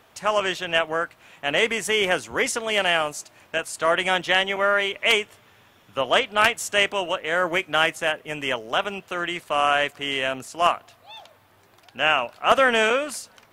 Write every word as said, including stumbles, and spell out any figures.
television network, and A B C has recently announced that starting on January eighth, the late night staple will air weeknights at in the eleven thirty-five p m slot. Now, other news.